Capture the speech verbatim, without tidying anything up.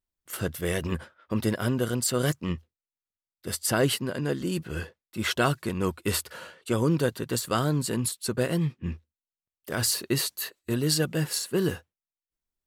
geopfert werden, um den anderen zu retten. Das Zeichen einer Liebe, die stark genug ist, Jahrhunderte des Wahnsinns zu beenden. Das ist Elisabeths Wille.«